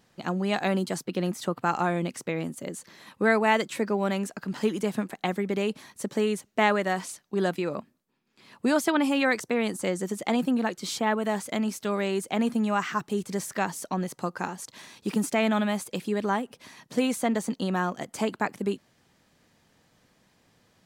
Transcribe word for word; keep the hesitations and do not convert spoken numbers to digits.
and we are only just beginning to talk about our own experiences. We're aware that trigger warnings are completely different for everybody, so please bear with us. We love you all. We also want to hear your experiences. If there's anything you'd like to share with us, any stories, anything you are happy to discuss on this podcast, you can stay anonymous if you would like. Please send us an email at takebackthebeat.